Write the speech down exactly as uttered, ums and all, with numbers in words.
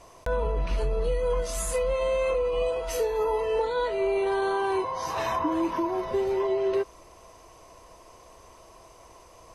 Can you see into my eyes like open